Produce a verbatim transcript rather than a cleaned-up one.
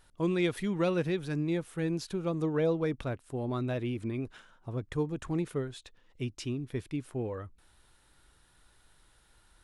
Only a few relatives and near friends stood on the railway platform on that evening of October twenty-first, eighteen fifty-four.